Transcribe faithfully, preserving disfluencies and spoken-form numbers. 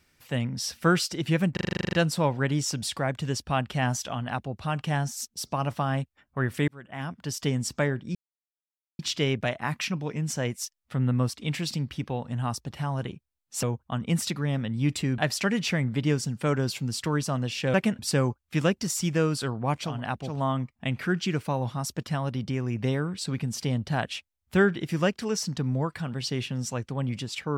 things. First, if you haven't done so already, subscribe to this podcast on Apple Podcasts, Spotify, or your favorite app to stay inspired each day by actionable insights from the most interesting people in hospitality. So on Instagram and YouTube, I've started sharing videos and photos from the stories on this show. Second, so if you'd like to see those or watch on Apple along, I encourage you to follow Hospitality Daily there so we can stay in touch. Third, if you'd like to listen to more conversations like the one you just heard,